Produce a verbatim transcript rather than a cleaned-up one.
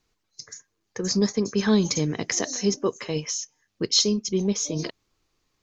There was nothing behind him except for his bookcase, which seemed to be missing.